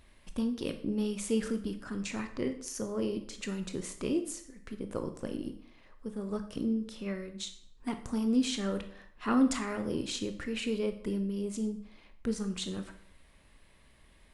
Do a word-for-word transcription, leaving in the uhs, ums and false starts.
I think it may safely be contracted solely to join to estates, repeated the old lady, with a look and carriage that plainly showed how entirely she appreciated the amazing presumption of her.